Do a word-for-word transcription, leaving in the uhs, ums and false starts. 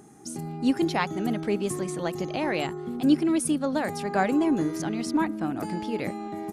You can track them in a previously selected area, and you can receive alerts regarding their moves on your smartphone or computer.